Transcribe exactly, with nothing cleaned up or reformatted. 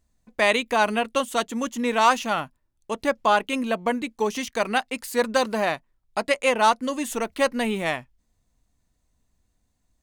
ਪੈਰੀ ਕਾਰਨਰ ਤੋਂ ਸੱਚਮੁੱਚ ਨਿਰਾਸ਼ ਹਾਂ। ਉੱਥੇ ਪਾਰਕਿੰਗ ਲੱਭਣ ਦੀ ਕੋਸ਼ਿਸ਼ ਕਰਨਾ ਇੱਕ ਸਿਰ ਦਰਦ ਹੈ, ਅਤੇ ਇਹ ਰਾਤ ਨੂੰ ਵੀ ਸੁਰੱਖਿਅਤ ਨਹੀਂ ਹੈ।